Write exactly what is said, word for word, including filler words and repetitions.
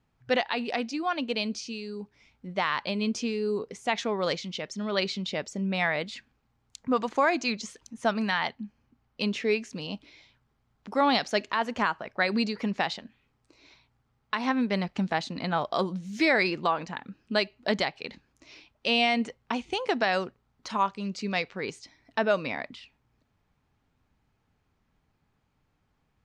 But I, I do want to get into that and into sexual relationships and relationships and marriage. But before I do, just something that intrigues me. Growing up, so like as a Catholic, right, we do confession. I haven't been to confession in a, a very long time, like a decade. And I think about talking to my priest about marriage.